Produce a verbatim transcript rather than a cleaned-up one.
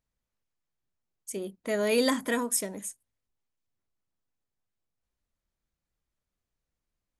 Sí, te doy las tres opciones.